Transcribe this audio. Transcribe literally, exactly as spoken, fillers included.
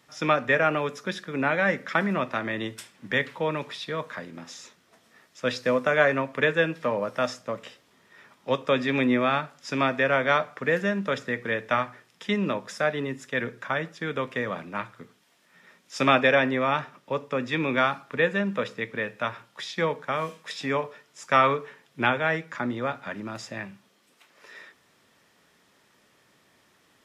妻デラの美しく長い髪のために別光の櫛を買います。そしてお互いのプレゼントを渡すとき、夫ジムには妻デラがプレゼントしてくれた金の鎖につける懐中時計はなく、妻デラには夫ジムがプレゼントしてくれた櫛を買う櫛を使う長い髪はありません。